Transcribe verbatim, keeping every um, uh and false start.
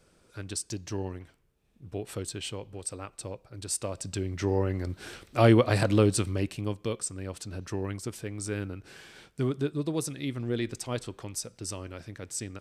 and just did drawing. Bought Photoshop, bought a laptop, and just started doing drawing. And I, I had loads of making of books, and they often had drawings of things in. And there, there, there wasn't even really the title concept design. I think I'd seen that